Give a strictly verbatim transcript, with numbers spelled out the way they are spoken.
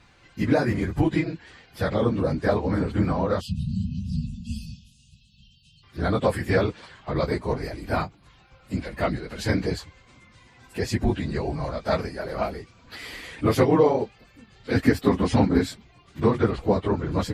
y Vladimir Putin charlaron durante algo menos de una hora. La nota oficial habla de cordialidad, intercambio de presentes, que si Putin llegó una hora tarde ya le vale. Lo seguro es que estos dos hombres, dos de los cuatro hombres más